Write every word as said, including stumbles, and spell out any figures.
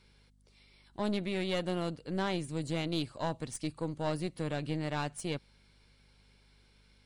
On je bio jedan od najizvođenijih operskih kompozitora generacije